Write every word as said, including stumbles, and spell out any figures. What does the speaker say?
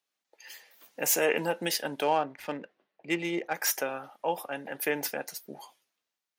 Es erinnert mich an Dorn von Lily Axter, auch ein empfehlenswertes Buch.